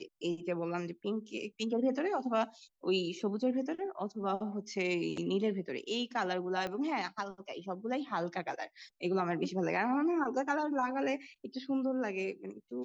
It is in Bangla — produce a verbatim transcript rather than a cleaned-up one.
এই যে বললাম যে পিঙ্ক পিঙ্কের ভেতরে অথবা ওই সবুজের ভেতরে অথবা হচ্ছে নীলের ভেতরে এই কালার গুলা, এবং হ্যাঁ হালকা, এই সবগুলাই হালকা কালার, এগুলো আমার বেশি ভালো লাগে। আর আমার মনে হয় হালকা কালার লাগালে একটু সুন্দর লাগে, মানে একটু